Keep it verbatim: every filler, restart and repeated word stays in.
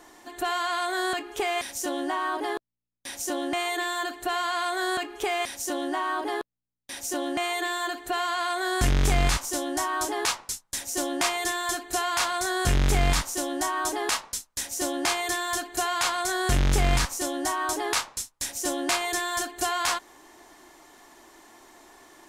podcast, so louder, so louder, podcast, so louder, so louder, podcast, so louder, so louder, podcast, so louder, so louder, podcast, so louder, so louder.